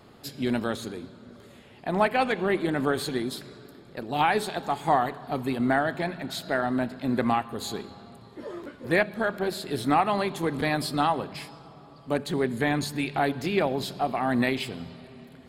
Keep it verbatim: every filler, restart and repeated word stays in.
University. And like other great universities, it lies at the heart of the American experiment in democracy. Their purpose is not only to advance knowledge, but to advance the ideals of our nation.